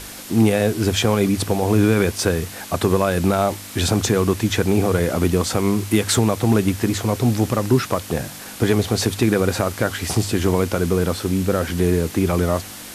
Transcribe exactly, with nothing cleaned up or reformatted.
Mně ze všeho nejvíc pomohly dvě věci a to byla jedna, že jsem přijel do té Černé Hory a viděl jsem, jak jsou na tom lidi, kteří jsou na tom opravdu špatně. Protože my jsme si v těch devadesátkách všichni stěžovali, tady byly rasové vraždy, týrali nás.